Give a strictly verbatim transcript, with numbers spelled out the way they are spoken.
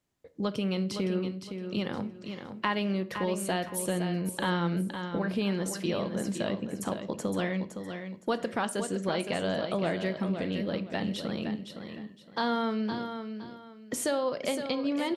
looking into, looking into you know, you know, adding new tool adding sets tool and sets um, um, working in this field. This and so I think it's helpful to learn, to learn what the process what is the like process at a, like a larger a, company a larger like Benchling. Like Benchling. Um, um, so, and, so, and you mentioned